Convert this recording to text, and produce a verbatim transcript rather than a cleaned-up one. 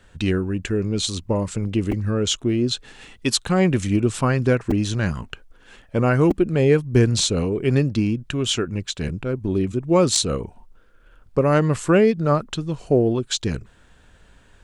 "Dear," returned Missus Boffin, giving her a squeeze, "it's kind of you to find that reason out. And I hope it may have been so, and indeed, to a certain extent, I believe it was so. But I am afraid not to the whole extent."